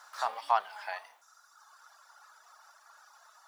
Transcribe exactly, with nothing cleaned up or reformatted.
ทำละครกับใคร